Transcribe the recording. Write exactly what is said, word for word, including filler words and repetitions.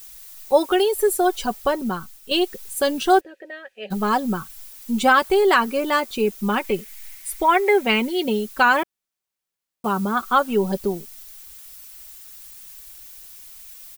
ઓગણીસસો છપ્પનમાં એક સંશોધકના અહેવાલમાં જાતે લાગેલા ચેપ માટે સ્પોન્ડવેનીને કારણ આપવામાં આવ્યું હતું.